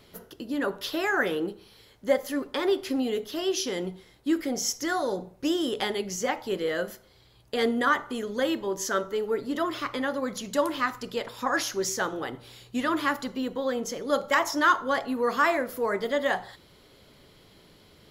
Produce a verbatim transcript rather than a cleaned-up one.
you know, caring that through any communication, you can still be an executive and not be labeled something where you don't have, in other words, you don't have to get harsh with someone. You don't have to be a bully and say, look, that's not what you were hired for, da da da.